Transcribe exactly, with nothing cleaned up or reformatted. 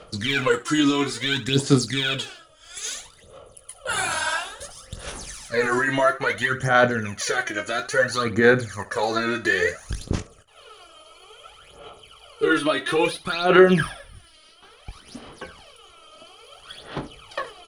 It's good. My preload is good. This is good. I'm gonna remark my gear pattern and check it. If that turns out good, we're calling it a day. There's my coast pattern.